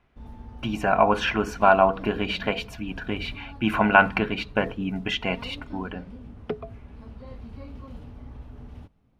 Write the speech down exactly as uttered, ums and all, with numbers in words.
Dieser Ausschluss war laut Gericht rechtswidrig, wie vom Landgericht Berlin bestätigt wurde.